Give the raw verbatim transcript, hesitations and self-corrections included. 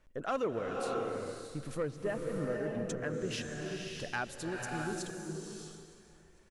In other words, he prefers death and murder due to ambition, to abstinence and wisdom.